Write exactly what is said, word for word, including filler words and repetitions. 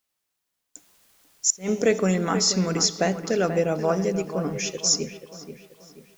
Sempre con il massimo rispetto e la vera voglia di conoscersi.